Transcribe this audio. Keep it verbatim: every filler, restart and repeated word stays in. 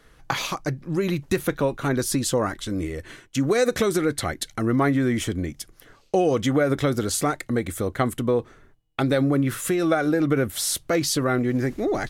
a, a really difficult kind of seesaw action here. Do you wear the clothes that are tight and remind you that you shouldn't eat? Or do you wear the clothes that are slack and make you feel comfortable? And then when you feel that little bit of space around you and you think, oh,